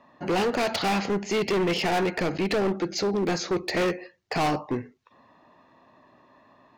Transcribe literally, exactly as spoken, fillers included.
Blanca trafen sie den Mechaniker wieder und bezogen das Hotel Carlton.